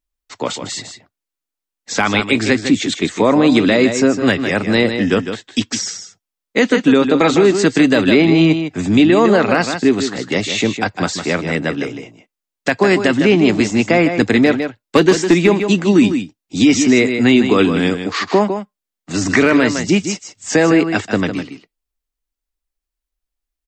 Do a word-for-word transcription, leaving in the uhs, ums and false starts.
в космосе. Самой экзотической формой является, наверное, лед Икс. Этот лед образуется при давлении в миллионы раз превосходящем атмосферное давление. Такое давление возникает, например, под острием иглы, если на игольное ушко взгромоздить целый автомобиль.